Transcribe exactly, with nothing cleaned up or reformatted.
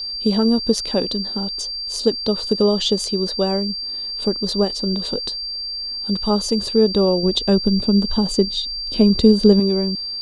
He hung up his coat and hat, slipped off the galoshes he was wearing, for it was wet underfoot, and passing through a door which opened from the passage, came to his living room.